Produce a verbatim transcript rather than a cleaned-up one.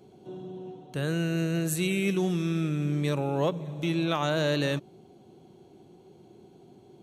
تنزيل من رب العالمين.